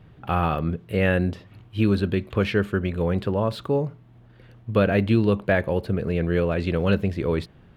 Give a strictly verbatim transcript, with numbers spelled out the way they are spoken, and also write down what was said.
Um, and he was a big pusher for me going to law school. But I do look back ultimately and realize, you know, one of the things he always